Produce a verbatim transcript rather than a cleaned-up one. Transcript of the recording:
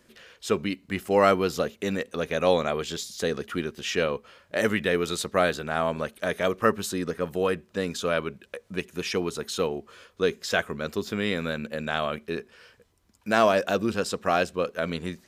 So be, before I was like in it like at all, and I was just say like tweet at the show, every day was a surprise. And now I'm like like I would purposely like avoid things so I would like the show was like so like sacramental to me. And then and now I it, now I, I lose that surprise. But I mean he